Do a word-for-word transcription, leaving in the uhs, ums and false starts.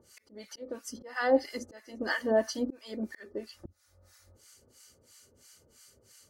Stabilität und Sicherheit ist ja diesen Alternativen ebenbürtig.